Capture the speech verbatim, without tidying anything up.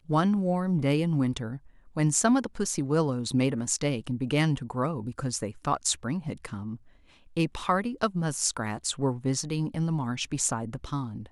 One warm day in winter, when some of the pussy willows made a mistake and began to grow because they thought spring had come, a party of muskrats were visiting in the marsh beside the pond.